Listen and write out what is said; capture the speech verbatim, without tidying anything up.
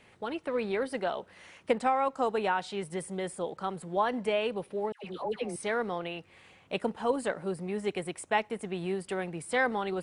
twenty-three years ago. Kentaro Kobayashi's dismissal comes one day before the opening ceremony. A composer whose music is expected to be used during the ceremony was